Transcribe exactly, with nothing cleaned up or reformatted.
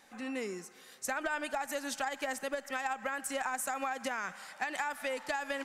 Denise. Sambla Mika says to strike us, Nebet Maya Branty as Samoa Jan, and Afe Kevin